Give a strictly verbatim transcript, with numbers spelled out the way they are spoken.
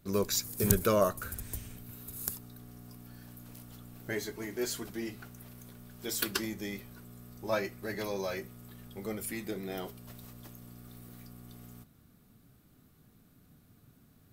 looks in the dark. Basically, this would be this would be the light, regular light. I'm going to feed them now.